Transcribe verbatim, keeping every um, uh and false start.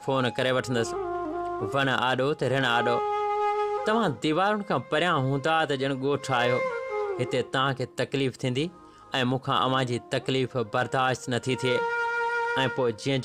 Phone करे वठंदुसि। One आॾो त ऋण आॾो। तव्हां दीवारुनि खां परियां हूंदा त ॼण ॻोठु आहियो। हिते तव्हांखे तकलीफ़ थींदी ऐं मूंखां अव्हां जी तकलीफ़ बर्दाश्त नथी थिए। ऐं पोइ जीअं